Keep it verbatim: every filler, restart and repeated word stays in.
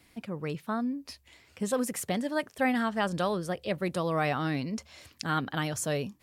like a refund because it was expensive, like three and a half thousand dollars, like every dollar I owned. Um, and I also